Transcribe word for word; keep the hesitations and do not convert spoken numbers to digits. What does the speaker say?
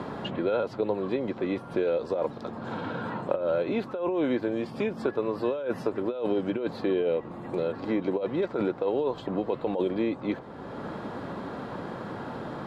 Да, сэкономленные деньги – это есть заработок. И второй вид инвестиций, это называется, когда вы берете какие-либо объекты для того, чтобы вы потом могли их